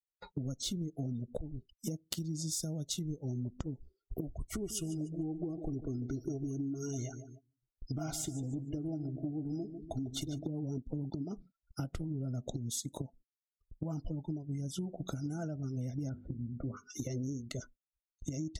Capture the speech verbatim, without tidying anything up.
Wakibe omukulu yakkirizisa Wakibe omuto okukyusa omuguwa ogwakolebwa mu bifo bya Maaya. Baasiba oludda lw'omuguwa olumu ku mukira gwa Wampologoma ate olulala ku nsiko. Wampologoma bwe yazuukuka n'alaba nga yali afiiriddwa, yanyiiga. Yayita